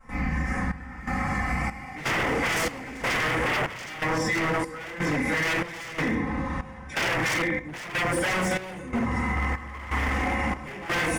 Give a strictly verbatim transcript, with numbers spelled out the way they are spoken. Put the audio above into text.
See our friends and family. Try to make it more expensive.